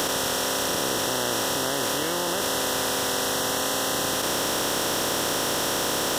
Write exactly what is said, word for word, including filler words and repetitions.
Nice view on it.